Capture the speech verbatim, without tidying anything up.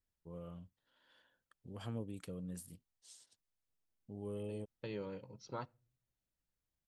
و... وحمو بيكا والناس دي و... ايوه ايوه، سمعت.